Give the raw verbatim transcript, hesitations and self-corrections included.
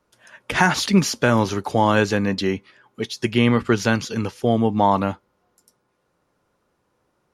Casting spells requires energy, which the game represents in the form of mana.